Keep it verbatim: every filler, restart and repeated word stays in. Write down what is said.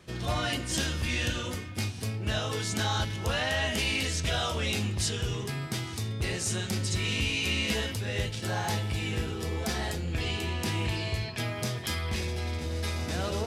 Point of view, knows not where he's going to. Isn't he a bit like you and me? No